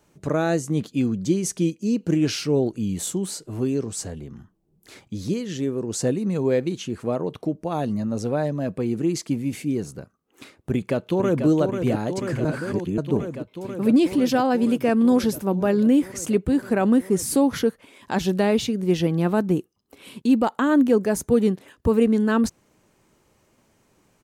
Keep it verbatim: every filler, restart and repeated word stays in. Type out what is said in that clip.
праздник иудейский, и пришел Иисус в Иерусалим. Есть же в Иерусалиме у овечьих ворот купальня, называемая по-еврейски Вифезда, при которой при было которой, пять крытых рядов. В них лежало великое множество больных, слепых, хромых и ссохших, ожидающих движения воды. Ибо ангел Господень по временам